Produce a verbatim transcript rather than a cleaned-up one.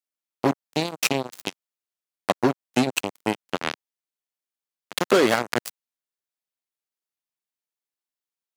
buď tým, čím si, a buď tým, čím si. Toto je Janka